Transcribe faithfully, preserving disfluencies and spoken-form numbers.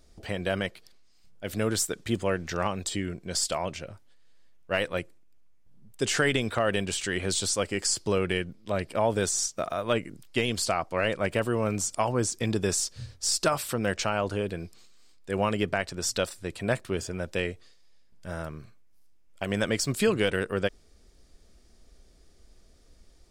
pandemic, I've noticed that people are drawn to nostalgia, right? Like the trading card industry has just like exploded, like all this, uh, like GameStop, right? Like everyone's always into this stuff from their childhood, and they want to get back to the stuff that they connect with, and that they, um, I mean, that makes them feel good, or, or that